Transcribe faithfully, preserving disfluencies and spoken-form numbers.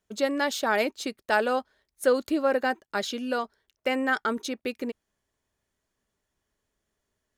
जेन्ना शाळेंत शिकतालो चवथी वर्गांत आशिल्लो तेन्ना आमची पिकनीक